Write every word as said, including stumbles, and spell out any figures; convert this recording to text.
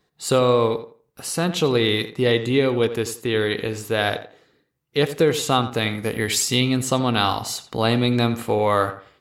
So essentially, the idea with this theory is that if there's something that you're seeing in someone else, blaming them for,